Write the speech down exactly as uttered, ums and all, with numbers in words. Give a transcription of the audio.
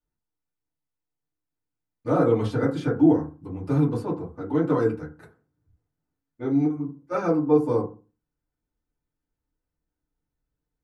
لا لو ما اشتغلتش هتجوع بمنتهى البساطه، هتجوع انت وعيلتك. بمنتهى البساطه.